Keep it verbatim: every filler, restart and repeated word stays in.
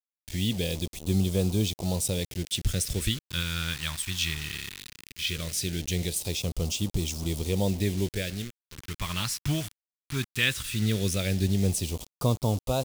Puis ben, depuis deux mille vingt-deux, j'ai commencé avec le petit Press Trophy euh, et ensuite j'ai, j'ai lancé le Jungle Strike Championship et je voulais vraiment développer à Nîmes, donc le Parnasse, pour peut-être finir aux arènes de Nîmes un de ces jours. Quand on passe